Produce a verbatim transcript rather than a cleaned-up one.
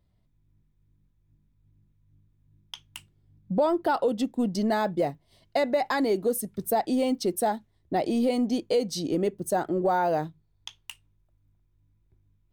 Bunker Ojukwu dị n'Abia, ebe a na-egosipụta ihe ncheta na ihe ndị e ji emepụta ngwa agha.